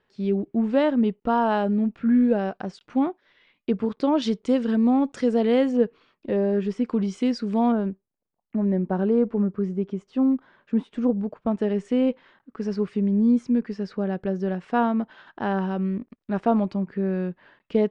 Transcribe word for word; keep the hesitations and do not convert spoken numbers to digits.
qui est ou ouvert, mais pas non plus à à ce point et pourtant j'étais vraiment très à l'aise. Heu, je sais qu'au lycée souvent, heu, on venait me parler pour me poser des questions. Je me suis toujours beaucoup intéressée, que ça soit au féminisme, que ça soit à la place de la femme, à, mmh, la femme en tant que qu'être